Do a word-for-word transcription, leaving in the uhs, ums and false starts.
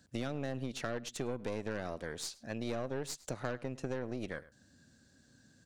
The young men he charged to obey their elders, and the elders to hearken to their leader.